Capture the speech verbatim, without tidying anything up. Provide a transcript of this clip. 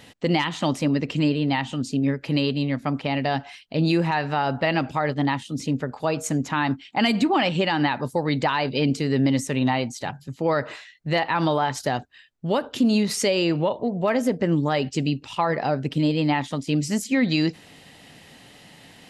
the national team, with the Canadian national team. You're Canadian, you're from Canada, and you have uh, been a part of the national team for quite some time. And I do want to hit on that before we dive into the Minnesota United stuff, before the M L S stuff. What can you say? What what has it been like to be part of the Canadian national team since your youth?